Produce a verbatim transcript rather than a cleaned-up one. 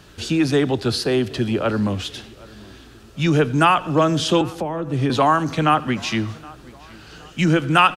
He is able to save to the uttermost. You have not run so far that his arm cannot reach you. You have not